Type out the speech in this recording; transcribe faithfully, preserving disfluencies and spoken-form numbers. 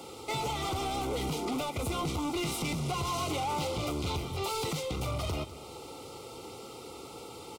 Una canción publicitaria.